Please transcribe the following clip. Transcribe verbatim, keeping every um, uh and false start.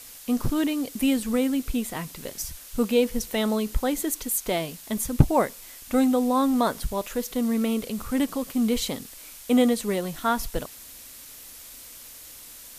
including the Israeli peace activist who gave his family places to stay and support during the long months while Tristan remained in critical condition in an Israeli hospital.